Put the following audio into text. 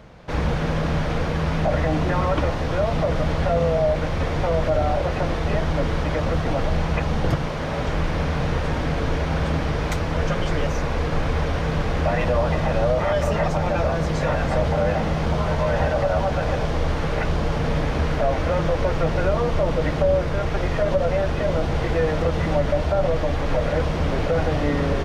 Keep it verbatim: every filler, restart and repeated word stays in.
Argentina uno ocho dos, autorizado desplegado para ocho mil cien, notifique próximo. ocho mil diez. Marido, generador. A ver si pasamos la transición. Austrando cuatro cero dos, autorizado el tren inicial para Nietzsche, notifique próximo alcanzado con su correo detrás de...